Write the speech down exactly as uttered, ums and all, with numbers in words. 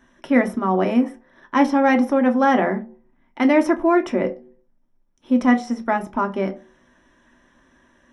Here, Smallways, I shall write a sort of letter, and there's her portrait." He touched his breast pocket.